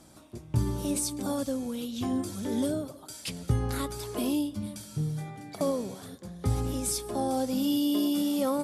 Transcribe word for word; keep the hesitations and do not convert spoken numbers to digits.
It's for the way you look at me. Oh, it's for the